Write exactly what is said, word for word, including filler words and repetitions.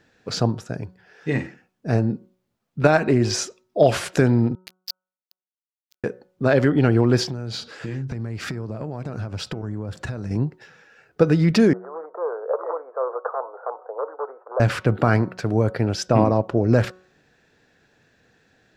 or something. Yeah. And that is often that every, you know, your listeners, yeah. they may feel that, oh, I don't have a story worth telling, but that you do. You really do. Everybody's overcome something. Everybody's left a bank to work in a startup mm. or left